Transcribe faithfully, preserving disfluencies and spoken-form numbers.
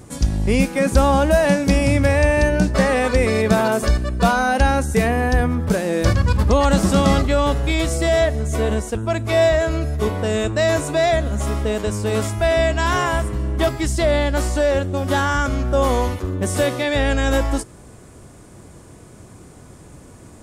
y que solo en mi mente vivas para siempre. Corazón, yo quisiera ser ese por quien tú te desvelas y te desesperas. Yo quisiera ser tu llanto, ese que viene de tus